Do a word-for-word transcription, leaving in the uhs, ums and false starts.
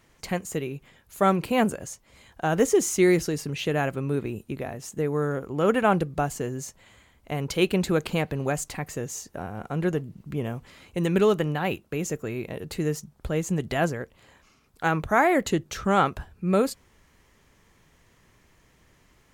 tent city from Kansas. Uh, this is seriously some shit out of a movie, you guys. They were loaded onto buses and taken to a camp in West Texas uh, under the, you know, in the middle of the night, basically, uh, to this place in the desert. Um, prior to Trump, most